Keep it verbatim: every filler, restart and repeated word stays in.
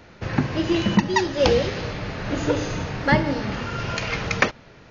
This is B J. This is Bunny.